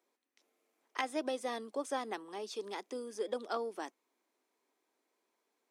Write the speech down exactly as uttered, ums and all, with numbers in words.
Azerbaijan, quốc gia nằm ngay trên ngã tư giữa Đông Âu và